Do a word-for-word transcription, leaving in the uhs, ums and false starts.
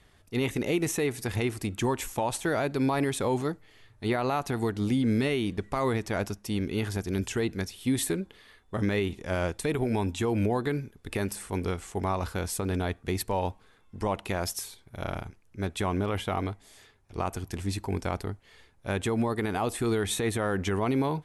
In negentien eenenzeventig hevelt hij George Foster uit de minors over. Een jaar later wordt Lee May, de powerhitter uit het team, ingezet in een trade met Houston, waarmee uh, tweede honkman Joe Morgan, bekend van de voormalige Sunday Night Baseball broadcast uh, met John Miller samen, latere televisiecommentator, uh, Joe Morgan en outfielder Cesar Geronimo